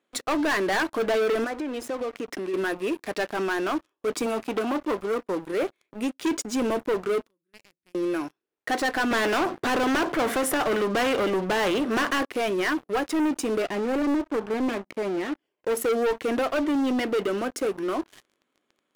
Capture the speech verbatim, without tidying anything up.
Kit oganda koda yore ma ji nyisogo kit ngimagi, kata kamano, oting'o kido mopogore opogore gi kit ji mopogore opogore e pinyno. Kata kamano, paro ma Profesa Olubai Olubai ma a Kenya wacho ni timbe anyuola mopogore mag Kenya osewuok kendo odhi nyime bedo motegno